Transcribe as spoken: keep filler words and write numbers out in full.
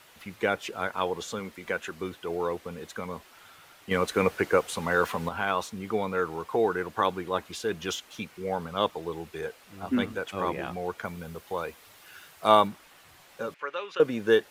if you've got, I, I would assume if you've got your booth door open, it's going to, you know, it's going to pick up some air from the house, and you go in there to record, it'll probably, like you said, just keep warming up a little bit. Mm-hmm. I think that's probably oh, yeah. more coming into play. Um, uh, for those of you that